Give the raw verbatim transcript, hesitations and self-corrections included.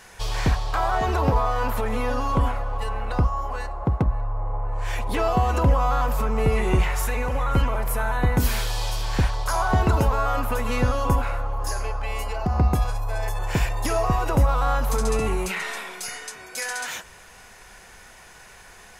I'm the one for you, you know it. You're the one for me. Sing it one more time. I'm the one for you. Let me be yours, baby. You're the one for me.